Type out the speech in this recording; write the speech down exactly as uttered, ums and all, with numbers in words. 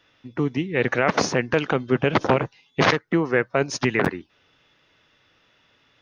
into the aircraft's central computer for effective weapons delivery.